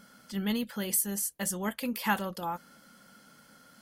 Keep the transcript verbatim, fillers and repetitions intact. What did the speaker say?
in many places as a working cattle dock.